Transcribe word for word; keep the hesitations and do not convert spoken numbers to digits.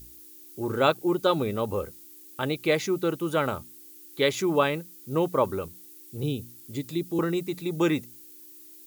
उर्राक उरता म्हयनोभर आनी कॅश्यू तर तूं जाणा, कॅश्यू वायन नो प्रॉब्लम, न्ही जितली पोरणी तितली बरी.